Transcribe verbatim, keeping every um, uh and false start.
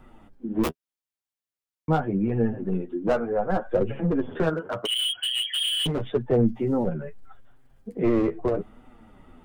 y viene de larga data. Yo empecé a en el setenta y nueve. Eh, bueno,